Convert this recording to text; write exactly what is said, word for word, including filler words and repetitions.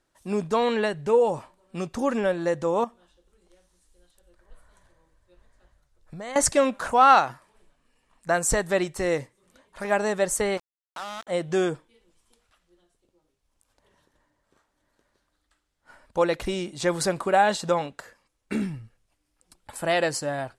nous donne le dos, nous tourne le dos. Mais est-ce qu'on croit dans cette vérité? Regardez versets un et deux. Paul écrit, « Je vous encourage donc, frères et sœurs,